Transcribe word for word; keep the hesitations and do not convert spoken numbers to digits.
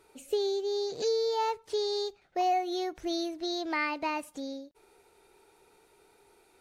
C, D, E, F, G, will you please be my bestie?